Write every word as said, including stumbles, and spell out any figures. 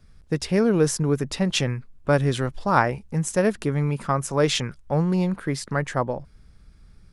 The tailor listened with attention, but his reply, instead of giving me consolation, only increased my trouble.